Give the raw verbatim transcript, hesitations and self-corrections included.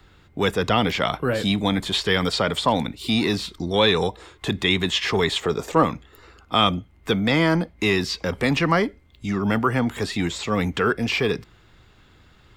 with Adonijah. Right. He wanted to stay on the side of Solomon. He is loyal to David's choice for the throne. Um, the man is a Benjamite. You remember him because he was throwing dirt and shit at